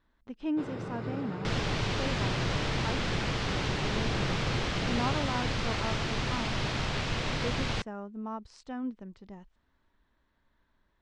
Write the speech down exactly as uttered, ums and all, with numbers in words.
The kings of Sardana, Saba, Iceland, were not allowed to go out for time. If they did so, the mob stoned them to death.